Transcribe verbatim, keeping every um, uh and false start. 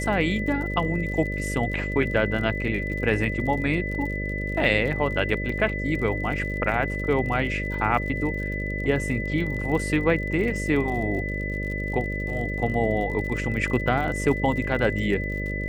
saída, a única opção que foi dada naquele presente momento é rodar de aplicativo, é o mais prático, é o mais rápido, e assim que você vai ter seu, como, como eu costumo escutar, seu pão de cada dia.